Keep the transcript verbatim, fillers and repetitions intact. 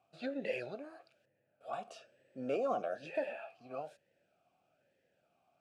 You nailing her? What? Nailing her? Yeah. You know,